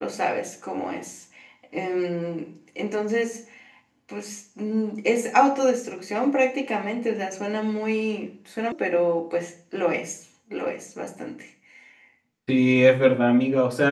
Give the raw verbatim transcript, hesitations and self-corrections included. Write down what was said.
lo sabes cómo es. Um, entonces, pues es autodestrucción prácticamente, o sea, suena muy, suena, pero pues lo es, lo es bastante. Sí, es verdad, amiga. O sea,